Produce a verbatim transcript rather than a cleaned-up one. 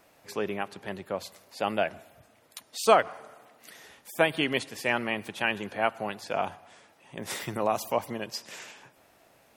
leading up to Pentecost Sunday. So, thank you, Mister Soundman, for changing PowerPoints uh, in, in the last five minutes.